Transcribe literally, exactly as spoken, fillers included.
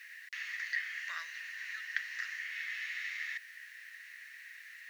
Балу ютуб.